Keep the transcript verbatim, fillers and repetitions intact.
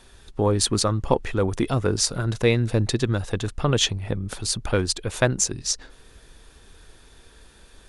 Boys was unpopular with the others, and they invented a method of punishing him for supposed offences.